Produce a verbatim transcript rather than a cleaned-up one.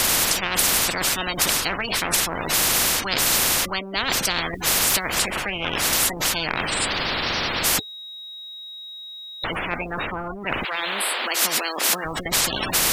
are common to every household, which, when not done, start to create some chaos. Is having a home that runs like a well-oiled machine.